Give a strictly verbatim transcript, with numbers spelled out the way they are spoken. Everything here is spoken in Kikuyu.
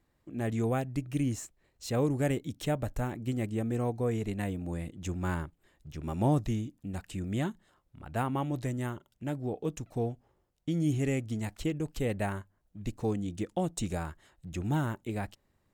na riũa degrees cia ũrugarĩ ikiambata nginyagia mĩrongo ĩrĩ na ĩmwe Jumaa. Jumamothi na Kiumia mathaa ma mũthenya naguo ũtukũ inyihĩre nginya kĩndũ kenda thikũ nyingĩ, o tiga Jumaa igaki